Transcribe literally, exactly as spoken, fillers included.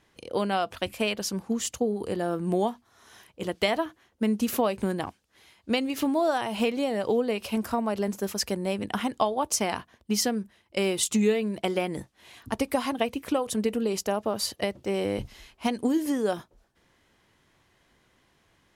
under prædikater som hustru eller mor eller datter, men de får ikke noget navn. Men vi formoder, at Helge eller Oleg, han kommer et eller andet sted fra Skandinavien, og han overtager ligesom øh, styringen af landet. Og det gør han rigtig klogt, som det du læste op også, at øh, han udvider